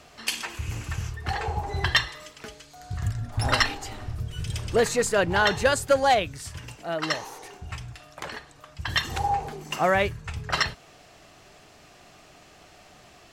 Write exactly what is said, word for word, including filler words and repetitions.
All right. Let's just, uh, now just the legs, uh, lift. All right.